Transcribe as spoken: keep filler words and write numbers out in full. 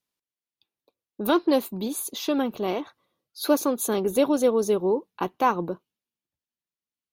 vingt-neuf BIS chemin Clair, soixante-cinq, zéro zéro zéro à Tarbes